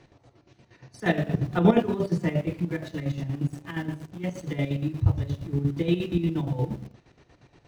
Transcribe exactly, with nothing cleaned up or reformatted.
So I wanted to also say a big congratulations, as yesterday you published your debut novel,